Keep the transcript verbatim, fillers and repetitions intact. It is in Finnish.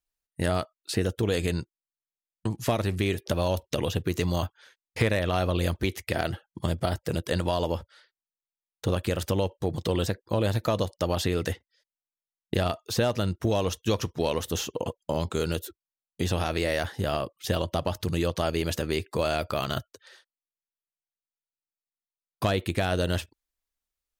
ja siitä tulikin varsin viihdyttävä ottelu. Se piti mua hereillä aivan liian pitkään. Mä olin päättänyt, että en valvo tuota kierrosta loppuun, mutta oli se, olihan se katsottava silti. Ja Seattlen puolustus, juoksupuolustus on kyllä nyt iso häviäjä, ja siellä on tapahtunut jotain viimeisten viikkojen aikana, että kaikki käytännössä